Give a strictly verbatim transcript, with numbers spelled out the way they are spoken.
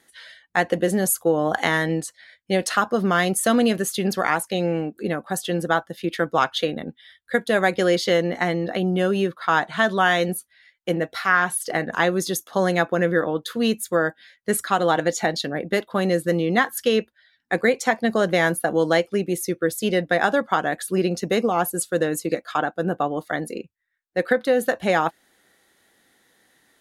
at the business school. And, you know, top of mind, so many of the students were asking, you know, questions about the future of blockchain and crypto regulation. And I know you've caught headlines in the past. And I was just pulling up one of your old tweets where this caught a lot of attention, right? Bitcoin is the new Netscape, a great technical advance that will likely be superseded by other products, leading to big losses for those who get caught up in the bubble frenzy. The cryptos that pay off.